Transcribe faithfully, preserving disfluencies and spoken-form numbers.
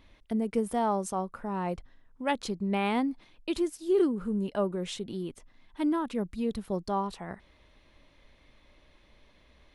And the gazelles all cried, "Wretched man, it is you whom the ogre should eat, and not your beautiful daughter."